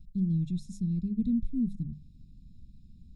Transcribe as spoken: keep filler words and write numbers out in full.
A larger society would improve them.